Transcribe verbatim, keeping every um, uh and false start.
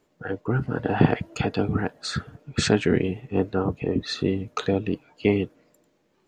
My grandmother had cataracts, surgery, and now can see clearly again.